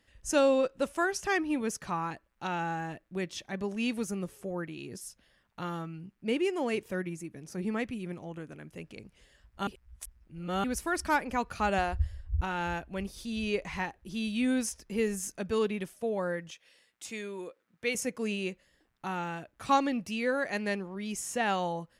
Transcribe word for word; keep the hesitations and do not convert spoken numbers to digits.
So the first time he was caught, uh, which I believe was in the forties, um, maybe in the late thirties even, so he might be even older than I'm thinking. Um, he was first caught in Calcutta uh, when he ha- he used his ability to forge to basically uh, commandeer and then resell